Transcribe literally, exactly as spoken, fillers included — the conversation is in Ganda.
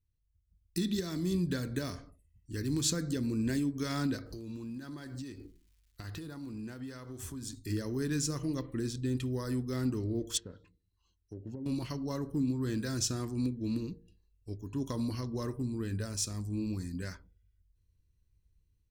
Idi Amin Dada yali musajja munnayuganda omunnamagye ate era munnabyabufuzi eyaweerezaako nga pulezidenti wa Uganda owookusatu okuva mu mwaka gwa lukumi mu lwenda nsanvu mu gumu okutuuka mu mwaka gwa lukumi mu lwenda nsanvu mu mwenda.